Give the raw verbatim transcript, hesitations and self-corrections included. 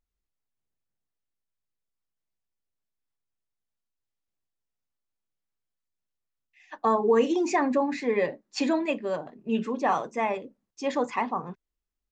呃，我印象中是其中那个女主角在接受采访